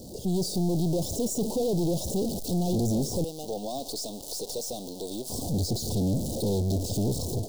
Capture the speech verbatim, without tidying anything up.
crier ce mot liberté. C'est quoi la liberté? De vivre. Pour moi, tout simple, c'est très simple de vivre, de s'exprimer, euh, d'écrire.